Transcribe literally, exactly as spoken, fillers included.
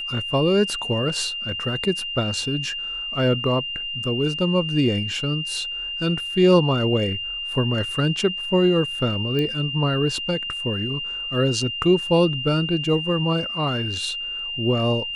I follow its course, I track its passage, I adopt the wisdom of the ancients, and feel my way, for my friendship for your family and my respect for you are as a twofold bandage over my eyes, while